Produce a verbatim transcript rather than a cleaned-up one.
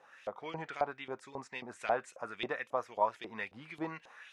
Kohlenhydrate, die wir zu uns nehmen, ist Salz also weder etwas, woraus wir Energie gewinnen,